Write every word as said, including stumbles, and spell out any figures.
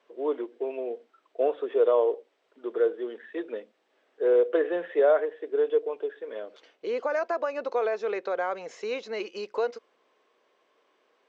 orgulho, como cônsul-geral do Brasil em Sydney, é, presenciar esse grande acontecimento. E qual é o tamanho do colégio eleitoral em Sydney e quanto...